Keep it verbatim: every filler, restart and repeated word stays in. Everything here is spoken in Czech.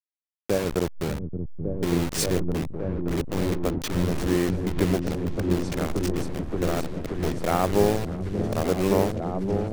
Evropě, světí, patří demokratická právo, pravedlo,